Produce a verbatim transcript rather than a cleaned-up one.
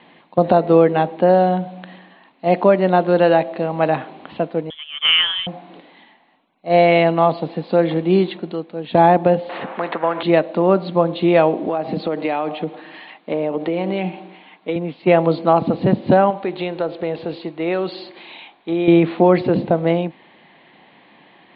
Contador Natan, é coordenadora da Câmara Saturnina, é o nosso assessor jurídico, doutor Jarbas. Muito bom dia a todos, bom dia ao assessor de áudio, é, o Denner. Iniciamos nossa sessão pedindo as bênçãos de Deus e forças também